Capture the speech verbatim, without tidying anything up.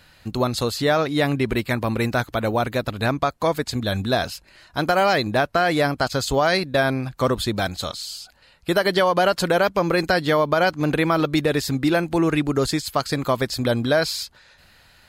bantuan sosial yang diberikan pemerintah kepada warga terdampak covid sembilan belas, antara lain data yang tak sesuai dan korupsi bansos. Kita ke Jawa Barat, Saudara. Pemerintah Jawa Barat menerima lebih dari sembilan puluh ribu dosis vaksin covid sembilan belas